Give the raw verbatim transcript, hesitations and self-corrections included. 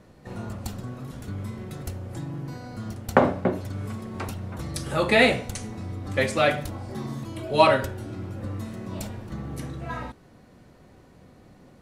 Okay, tastes like water.